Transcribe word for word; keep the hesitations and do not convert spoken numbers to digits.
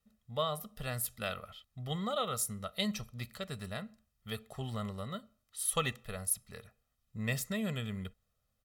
bazı prensipler var. Bunlar arasında en çok dikkat edilen ve kullanılanı solid prensipleri. Nesne yönelimli